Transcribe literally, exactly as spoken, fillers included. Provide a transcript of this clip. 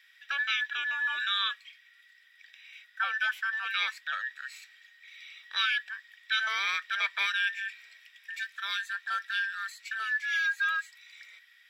Andito na lahat. Condition mo na status. Wait, lahat na already. Because of the chaos to Jesus.